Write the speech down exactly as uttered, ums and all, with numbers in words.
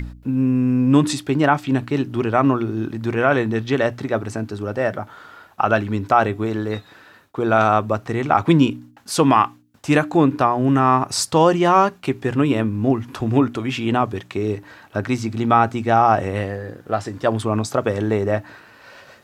mh, non si spegnerà fino a che dureranno, durerà l'energia elettrica presente sulla Terra ad alimentare quelle, quella batteria là. Quindi insomma ti racconta una storia che per noi è molto molto vicina, perché la crisi climatica è, la sentiamo sulla nostra pelle ed è